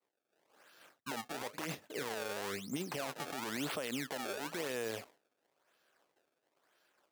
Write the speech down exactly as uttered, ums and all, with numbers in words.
Men det var det. Øh, min kæreste fik at vide for enden, den er ikke...